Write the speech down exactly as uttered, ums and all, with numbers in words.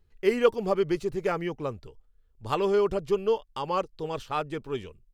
এইরকম ভাবে বেঁচে থেকে আমিও ক্লান্ত! ভালো হয়ে ওঠার জন্য আমার তোমার সাহায্যের প্রয়োজন!